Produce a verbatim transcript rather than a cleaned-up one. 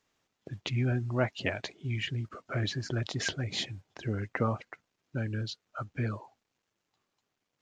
The Dewan Rakyat usually proposes legislation through a draft known as a bill.